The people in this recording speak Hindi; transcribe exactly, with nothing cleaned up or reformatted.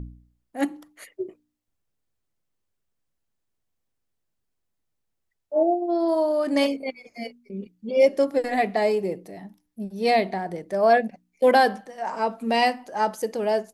ओ नहीं नहीं नहीं, ये तो फिर हटा ही देते हैं, ये हटा देते हैं। और थोड़ा आप, मैं आपसे थोड़ा